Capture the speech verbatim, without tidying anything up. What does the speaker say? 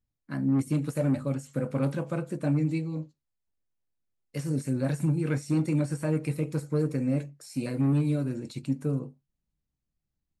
a mis tiempos eran mejores, pero por otra parte también digo, eso del celular es muy reciente y no se sabe qué efectos puede tener si algún niño desde chiquito